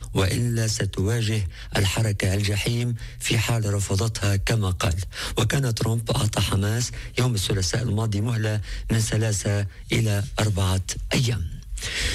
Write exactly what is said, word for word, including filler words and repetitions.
وإلا ستواجه الحركة الجحيم في حال رفضتها كما قال. وكان ترامب أعطى حماس يوم الثلاثاء الماضي مهلة من ثلاثة إلى أربعة أيام.